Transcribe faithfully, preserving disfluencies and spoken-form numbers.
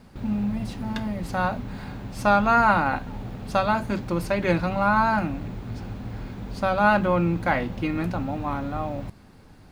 ไม่ใช่ซาซาร่าซาร่าคือตัวไส้เดือนข้างล่างซาร่าโดนไก่กินมาตั้งแต่เมื่อวานแล้ว